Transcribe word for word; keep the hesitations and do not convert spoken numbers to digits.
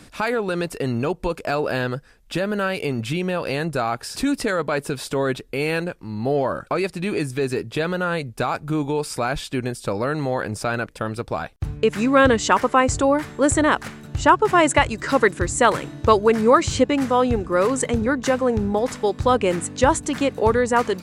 higher limits in Notebook L M, Gemini in Gmail and Docs, two terabytes of storage, and more. All you have to do is visit gemini.google slash students to learn more and sign up. Terms apply. If you run a Shopify store, listen up. Shopify's got you covered for selling, but when your shipping volume grows and you're juggling multiple plugins just to get orders out the